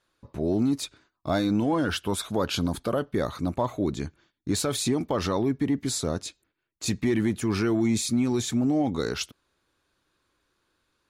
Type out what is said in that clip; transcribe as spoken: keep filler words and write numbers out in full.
Полнить, а иное, что схвачено второпях на походе, и совсем, пожалуй, переписать. Теперь ведь уже уяснилось многое, что